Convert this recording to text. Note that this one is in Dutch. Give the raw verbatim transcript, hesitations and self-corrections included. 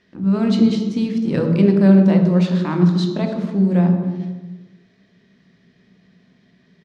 Een bewonersinitiatief die ook in de coronatijd door is gegaan met gesprekken voeren.